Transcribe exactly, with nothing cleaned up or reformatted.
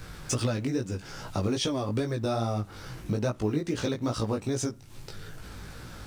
צריך להגיד את זה. אבל יש שם הרבה מידע, מידע פוליטי, חלק מהחברי כנסת